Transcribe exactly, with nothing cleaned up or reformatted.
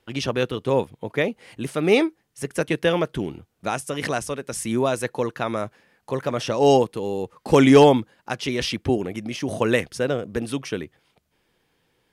מרגיש הרבה יותר טוב, אוקיי? לפעמים זה קצת יותר מתון, ואז צריך לעשות את הסיוע הזה כל כמה, כל כמה שעות, או כל יום, עד שיהיה שיפור. נגיד מישהו חולה, בסדר? בן זוג שלי.